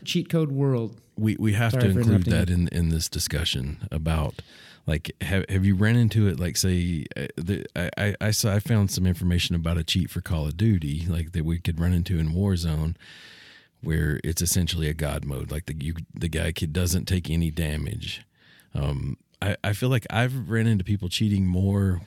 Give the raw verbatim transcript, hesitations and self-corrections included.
cheat code world. We we have Sorry to include that in, in this discussion about, like, have have you ran into it? Like, say, the, I, I, saw, I found some information about a cheat for Call of Duty, like that we could run into in Warzone, where it's essentially a God mode. Like the you, the guy kid doesn't take any damage. Um, I, I feel like I've ran into people cheating more